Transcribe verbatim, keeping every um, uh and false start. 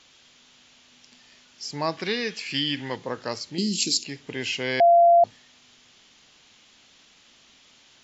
Смотреть фильмы про космических пришельцев.